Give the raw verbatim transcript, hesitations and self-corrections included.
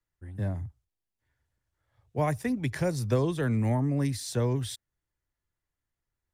Bring Yeah. Well, I think because those are normally so s